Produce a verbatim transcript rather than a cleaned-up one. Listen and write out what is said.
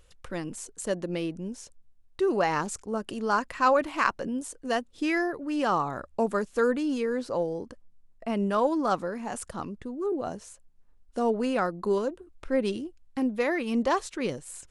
Prince, said the maidens. Do ask Lucky Luck how it happens that here we are, over thirty years old, and no lover has come to woo us, though we are good, pretty, and very industrious.